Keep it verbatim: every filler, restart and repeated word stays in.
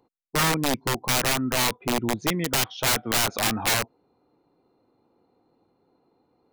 او نیکوکاران را پیروزی میبخشد و از آنها